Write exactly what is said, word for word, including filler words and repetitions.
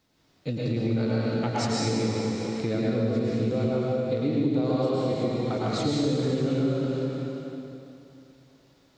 El tribunal accedió, quedando en definitiva el imputado sujeto a prisión preventiva